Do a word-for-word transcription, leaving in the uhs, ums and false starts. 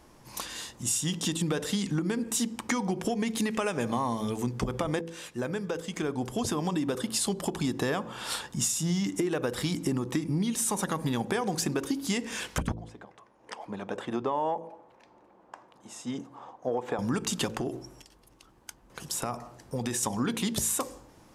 Ici, qui est une batterie le même type que GoPro, mais qui n'est pas la même. Hein. Vous ne pourrez pas mettre la même batterie que la GoPro, c'est vraiment des batteries qui sont propriétaires. Ici, et la batterie est notée mille cent cinquante milliampères, donc c'est une batterie qui est plutôt conséquente. On met la batterie dedans. Ici, on referme le petit capot. Comme ça, on descend le clips.